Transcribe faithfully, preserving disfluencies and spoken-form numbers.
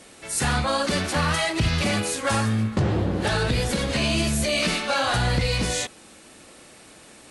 Some of the time it gets rough. Love isn't easy, but it's